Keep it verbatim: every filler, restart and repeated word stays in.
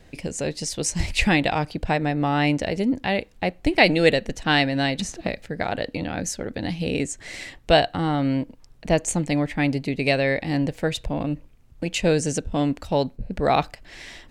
because I just was like trying to occupy my mind. I didn't, I, I think I knew it at the time, and I just, I forgot it. You know, I was sort of in a haze, but um, that's something we're trying to do together. And the first poem we chose is a poem called Pibroch,